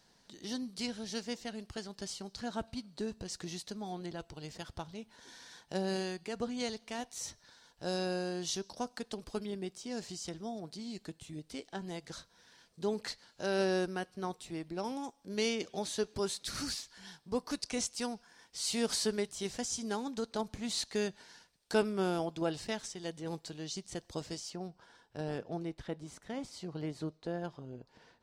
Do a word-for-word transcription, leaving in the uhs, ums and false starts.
Je, ne dire, je vais faire une présentation très rapide d'eux, parce que justement, on est là pour les faire parler. Euh, Gabriel Katz, euh, je crois que ton premier métier, officiellement, on dit que tu étais un nègre. Donc, euh, maintenant, tu es blanc, mais on se pose tous beaucoup de questions sur ce métier fascinant, d'autant plus que, comme euh, on doit le faire, c'est la déontologie de cette profession, euh, on est très discret sur les auteurs euh,